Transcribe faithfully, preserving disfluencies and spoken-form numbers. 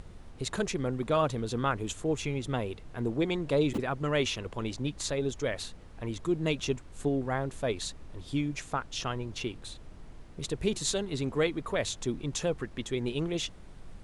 His countrymen regard him as a man whose fortune is made, and the women gaze with admiration upon his neat sailor's dress, and his good-natured, full, round face, and huge, fat, shining cheeks. Mister Peterson is in great request to interpret between the English